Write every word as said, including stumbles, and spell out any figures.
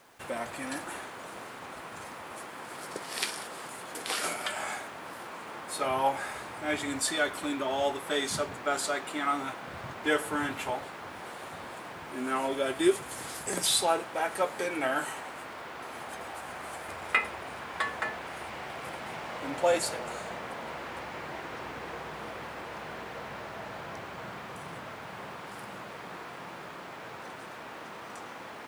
back in it. So as you can see, I cleaned all the face up the best I can on the differential. And now all we gotta do is slide it back up in there and place it.